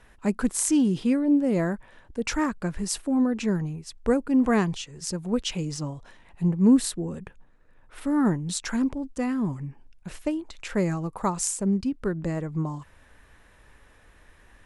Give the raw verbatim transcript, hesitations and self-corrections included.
I could see here and there the track of his former journeys, broken branches of witch hazel and moosewood, ferns trampled down, a faint trail across some deeper bed of moss.